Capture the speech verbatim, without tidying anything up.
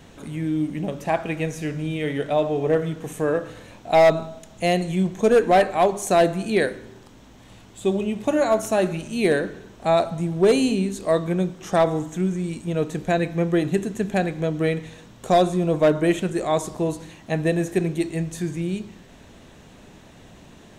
You, you know, tap it against your knee or your elbow, whatever you prefer, um, and you put it right outside the ear. So when you put it outside the ear, uh, the waves are going to travel through the, you know, tympanic membrane, hit the tympanic membrane, cause, you know, vibration of the ossicles, and then it's going to get into the